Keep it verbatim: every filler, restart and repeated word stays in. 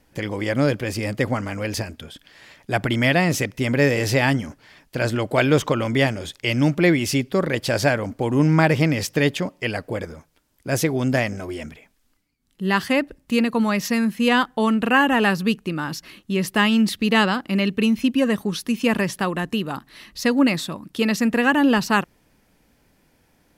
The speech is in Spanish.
del gobierno del presidente Juan Manuel Santos. La primera en septiembre de ese año, tras lo cual los colombianos, en un plebiscito, rechazaron por un margen estrecho el acuerdo. La segunda en noviembre. La J E P tiene como esencia honrar a las víctimas y está inspirada en el principio de justicia restaurativa. Según eso, quienes entregaran las armas